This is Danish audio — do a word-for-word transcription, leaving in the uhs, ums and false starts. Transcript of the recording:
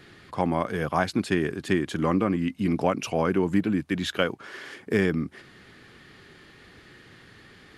kommer øh, rejsende til, til, til London i, i en grøn trøje. Det var vitterligt, det de skrev. Øhm,